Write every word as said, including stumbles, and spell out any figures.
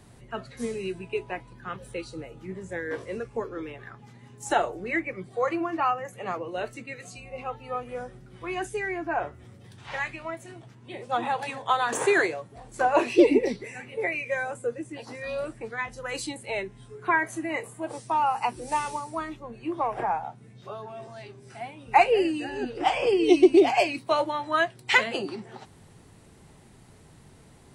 helps community, we get back the compensation that you deserve in the courtroom and out. So we are giving forty-one dollars, and I would love to give it to you to help you on your, where your cereal go? Can I get one too? Yeah, it's gonna help you on our cereal. So here you go. So this is you. Congratulations. And car accident, slip and fall after nine one one. Who you gonna call? four one one pain. Hey, hey, hey, four one one pain.